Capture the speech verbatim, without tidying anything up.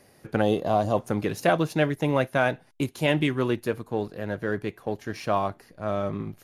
and I uh, help them get established and everything like that. It can be really difficult and a very big culture shock um,